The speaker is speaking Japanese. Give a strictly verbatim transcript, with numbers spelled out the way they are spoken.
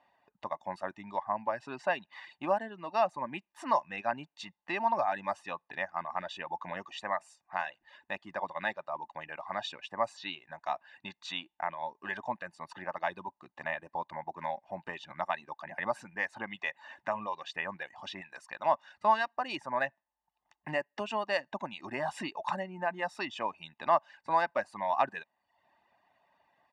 とかコンサルティングを販売する際に言われるのが、そのみっつのメガニッチっていうものがありますよってね、あの話を僕もよくしてます。はい。ね、聞いたことがない方は僕もいろいろ話をしてますし、なんかニッチ、あの、売れるコンテンツの作り方ガイドブックってね、レポートも僕のホームページの中にどっかにありますんで、それを見てダウンロードして読んでほしいんですけれども、そのやっぱりそのね、ネット上で特に売れやすい、お金になりやすい商品ってのは、そのやっぱりそのある程度